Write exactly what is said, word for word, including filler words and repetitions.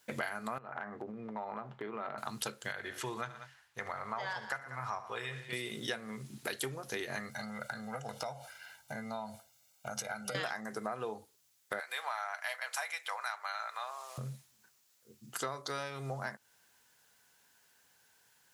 Các bạn nói là ăn cũng ngon lắm, kiểu là ẩm thực địa phương á, nhưng mà nó nấu dạ. phong cách nó hợp với cái dân đại chúng á, thì ăn ăn ăn rất là tốt, ăn ngon. À, thì anh tính dạ. là ăn ở trên đó luôn. Và nếu mà em em thấy cái chỗ nào mà nó có cái món ăn